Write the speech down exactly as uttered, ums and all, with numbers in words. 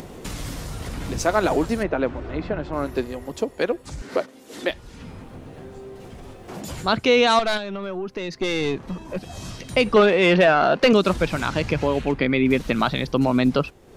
Le sacan la Ultimate a Lemon Nation, eso no lo he entendido mucho, pero bueno, bien. Más que ahora no me guste es que he, o sea, tengo otros personajes que juego porque me divierten más en estos momentos.